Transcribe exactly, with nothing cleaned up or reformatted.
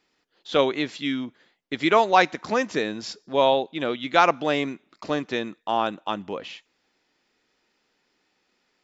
So if you if you don't like the Clintons, well, you know, you got to blame Clinton on on Bush.